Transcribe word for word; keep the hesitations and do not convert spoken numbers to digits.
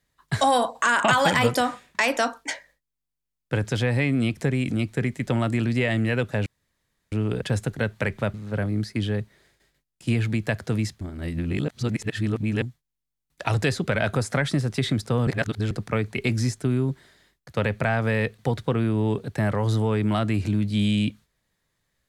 O, a, ale aj to, aj to. Pretože hej, niektorí, niektorí títo mladí ľudia aj mňa dokážu častokrát prekvapiť. Vravím si, že kiež by takto vyspel. Ale to je super. Ako strašne sa teším z toho, že to projekty existujú, ktoré práve podporujú ten rozvoj mladých ľudí